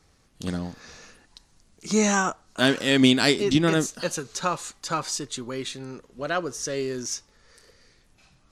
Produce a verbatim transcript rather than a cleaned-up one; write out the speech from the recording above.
You know. Yeah. I, I mean, I it, do you know it's, what I'm... It's a tough, tough situation. What I would say is,